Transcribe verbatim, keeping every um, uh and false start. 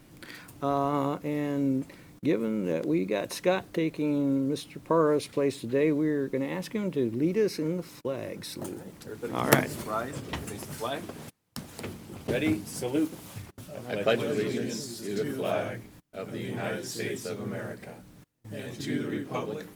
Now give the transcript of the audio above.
Uh, and given that we got Scott taking Mister Parra's place today, we're going to ask him to lead us in the flag salute. Everybody All right. Rise, face the flag. Ready, salute. I pledge allegiance to the flag of the United States of America and to the republic